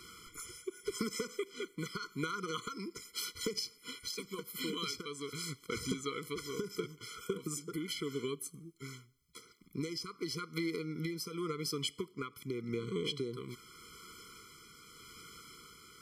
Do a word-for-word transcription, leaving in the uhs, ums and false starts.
nah dran. Ich stell mal vor, einfach so, bei dir so einfach so auf den, auf den Bildschirm rotzen. Ne, ich hab, ich hab wie im, wie im Saloon, hab ich so einen Spucknapf neben mir oh, stehen. Dumm.